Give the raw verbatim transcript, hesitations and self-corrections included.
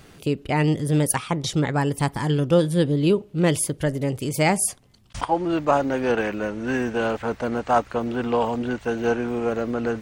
ኢትዮጵያን ዝመጽ حدش معبالታት አለዶ ዝብልዩ መልስ ፕሬዝዳንት ኢሳያስ خمس بعد ነገር የለም ዝ ፈተነታት ከም ዝሎ خمس ተጀሪቡ በለመለ